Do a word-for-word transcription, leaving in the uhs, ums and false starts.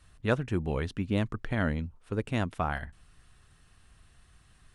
The other two boys began preparing for the campfire.